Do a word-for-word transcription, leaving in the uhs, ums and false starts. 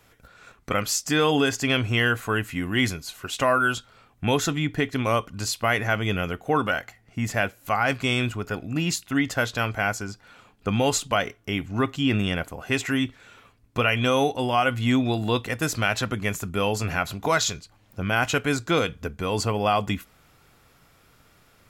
But I'm still listing him here for a few reasons. For starters, most of you picked him up despite having another quarterback. He's had five games with at least three touchdown passes, the most by a rookie in the N F L history. But I know a lot of you will look at this matchup against the Bills and have some questions. The matchup is good. The Bills have allowed the